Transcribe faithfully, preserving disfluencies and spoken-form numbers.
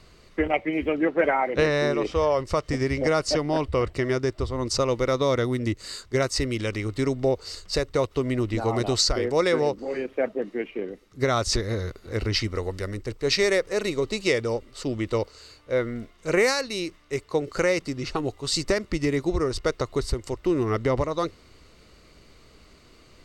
appena finito di operare. Eh, lo so, infatti ti ringrazio molto perché mi ha detto sono in sala operatoria, quindi grazie mille Enrico, ti rubo sette otto minuti no, come no, tu sai. Volevo... Per voi è sempre un piacere. Grazie, eh, è reciproco ovviamente il piacere. Enrico, ti chiedo subito, ehm, reali e concreti, diciamo così, tempi di recupero rispetto a questo infortunio, non abbiamo parlato anche